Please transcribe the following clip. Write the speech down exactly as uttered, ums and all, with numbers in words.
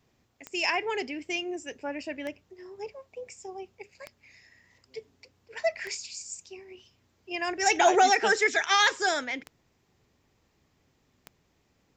See, I'd want to do things that Fluttershy would be like, no, I don't think so. I, I the, the roller coasters are scary. You know, and be like, no, roller coasters are awesome! And